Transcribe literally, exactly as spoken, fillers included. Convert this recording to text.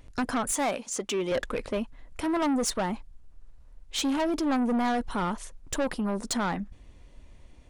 "I can't say," said Juliet quickly. "Come along this way." She hurried along the narrow path, talking all the time.